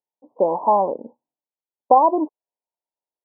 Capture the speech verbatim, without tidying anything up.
Phil Hawley. Bob and